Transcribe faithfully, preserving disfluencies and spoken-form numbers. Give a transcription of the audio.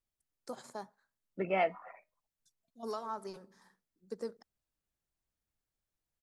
تحفة. بجد. والله العظيم. بتبقى